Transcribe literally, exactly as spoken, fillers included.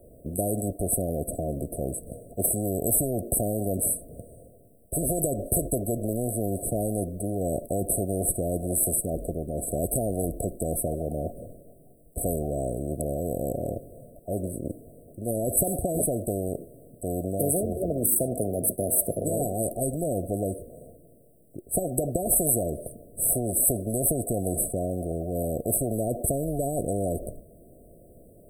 ninety percent of the time, because if you're, if you're playing against people that pick the good winners and trying to do an alternate strategy, it's just not good enough. So I can't really pick that if I want to play well, you know. Uh, I, you know, at some points, like, the There's always going to be something that's best, though. Yeah, I, I know, but, like, so the best is, like, significantly stronger, where if you're not playing that, or, like,